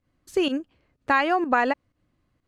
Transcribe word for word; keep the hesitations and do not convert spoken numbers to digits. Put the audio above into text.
ᱥᱤᱝ ᱛᱟᱭᱚᱢ ᱵᱟᱞᱟ